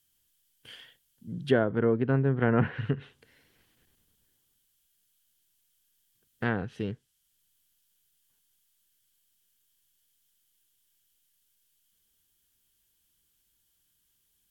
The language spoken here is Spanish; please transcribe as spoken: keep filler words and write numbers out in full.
Ya, pero ¿qué tan temprano? Ah, sí.